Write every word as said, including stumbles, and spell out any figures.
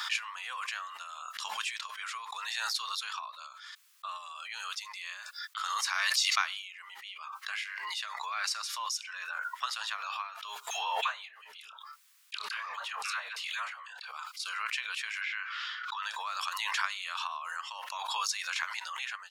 其实没有这样的头部巨头，比如说国内现在做的最好的呃用友金蝶可能才几百亿人民币吧，但是你像国外 Salesforce 之类的换算下来的话都过万亿人民币了，这个它完全不在一个体量上面，对吧？所以说这个确实是国内国外的环境差异也好，然后包括自己的产品能力上面